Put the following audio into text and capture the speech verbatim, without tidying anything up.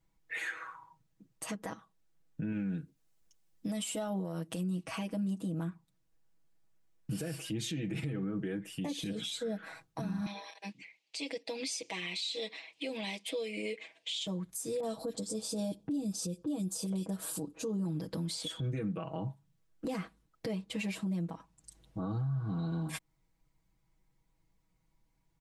猜不到。嗯，那需要我给你开个谜底吗？你再提示一点，有没有别的提示？那提示，呃，嗯，这个东西吧是用来做于手机啊或者这些便携电器类的辅助用的东西。充电宝呀，对，就是充电宝。啊。